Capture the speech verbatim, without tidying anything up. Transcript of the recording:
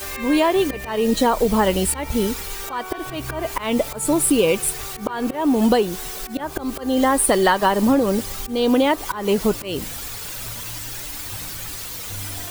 भुयारी गटारींच्या उभारणीसाठी पाथरफेकर and associates Bandra Mumbai या कंपनीला सल्लागार म्हणून नेमण्यात आले होते।